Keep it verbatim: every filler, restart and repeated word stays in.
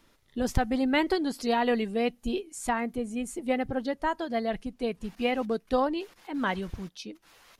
Lo stabilimento industriale Olivetti Synthesis viene progettato dagli architetti Piero Bottoni e Mario Pucci.